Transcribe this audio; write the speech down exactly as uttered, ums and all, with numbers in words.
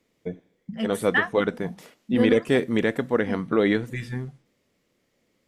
Sí, que no sea tu Exacto. fuerte. Y mira Ujú. que, mira que, por ejemplo, ellos dicen